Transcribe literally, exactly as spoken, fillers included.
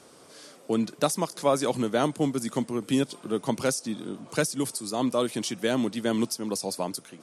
Und das macht quasi auch eine Wärmepumpe. Sie komprimiert oder kompresst die, presst die Luft zusammen, dadurch entsteht Wärme und die Wärme nutzen wir, um das Haus warm zu kriegen.